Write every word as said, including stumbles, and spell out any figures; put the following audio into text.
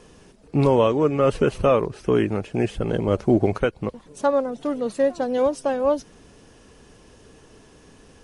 Nova godina, sve staro stoji, znači ništa nema tu konkretno. Samo nam tužno sjećanje ostaje.